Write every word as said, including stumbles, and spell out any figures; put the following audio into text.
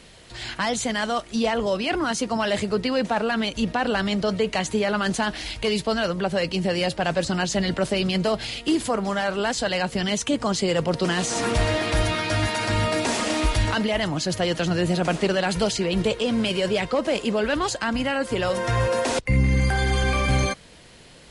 al Senado y al Gobierno, así como al Ejecutivo y, Parlame- y Parlamento de Castilla-La Mancha, que dispondrá de un plazo de quince días para personarse en el procedimiento y formular las alegaciones que considere oportunas. Ampliaremos esta y otras noticias a partir de las dos y veinte en Mediodía COPE y volvemos a mirar al cielo.